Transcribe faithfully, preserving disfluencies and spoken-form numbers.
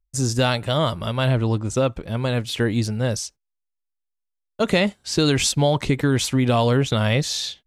dot com. I might have to look this up. I might have to start using this. Okay, so there's small kickers, three dollars. Nice.